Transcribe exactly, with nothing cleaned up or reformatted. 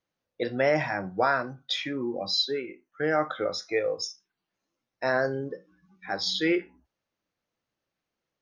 It may have one, two, or three preocular scales, and has three